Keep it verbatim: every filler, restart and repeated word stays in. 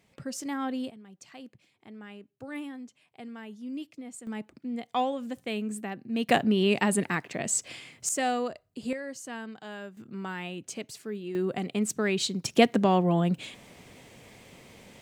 personality and my type and my brand and my uniqueness and my all of the things that make up me as an actress. So here are some of my tips for you and inspiration to get the ball rolling.